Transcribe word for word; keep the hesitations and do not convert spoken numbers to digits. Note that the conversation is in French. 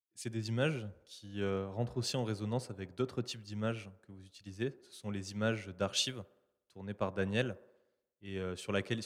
C'est des images qui, heu, rentrent aussi en résonance avec d'autres types d'images que vous utilisez. Ce sont les images d'archives tournées par Daniel et heu, sur laquelle